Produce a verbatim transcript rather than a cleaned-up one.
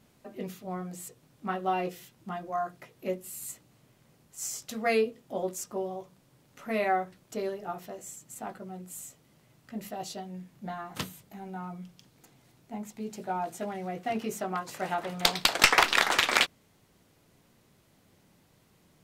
It informs my life, my work. It's straight old school prayer, daily office, sacraments, confession, mass, and um, thanks be to God. So anyway, thank you so much for having me.